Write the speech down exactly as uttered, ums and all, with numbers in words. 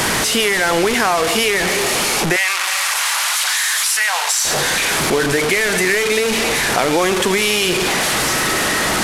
here, and we have here then cells where the gas directly are going to be